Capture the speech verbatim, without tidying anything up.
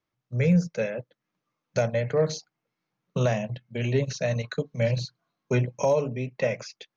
means that the network's land, buildings and equipment will all be taxed.